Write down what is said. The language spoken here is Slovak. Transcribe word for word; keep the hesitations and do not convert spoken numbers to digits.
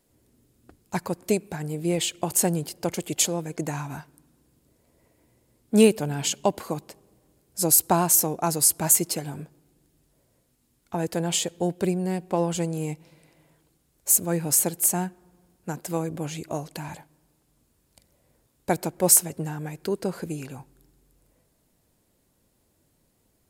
Ako Ty, Pane, vieš oceniť to, čo Ti človek dáva. Nie je to náš obchod so spásou a so Spasiteľom, ale je to naše úprimné položenie svojho srdca na Tvoj Boží oltár. Preto posväť nám aj túto chvíľu.